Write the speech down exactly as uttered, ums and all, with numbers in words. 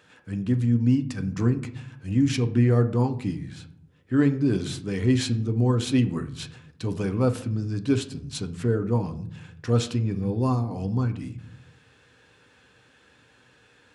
and give you meat and drink, and you shall be our donkeys." Hearing this, they hastened the more seawards, till they left them in the distance and fared on, trusting in Allah Almighty.